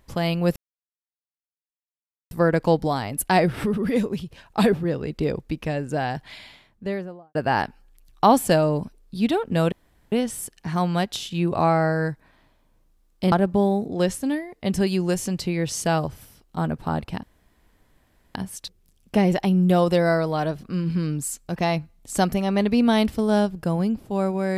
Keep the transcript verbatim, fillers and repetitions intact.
playing with vertical blinds. I really, I really do, because uh, there's a lot of that. Also, you don't notice how much you are an audible listener until you listen to yourself on a podcast. Guys, I know there are a lot of mm-hms, okay? Something I'm going to be mindful of going forward.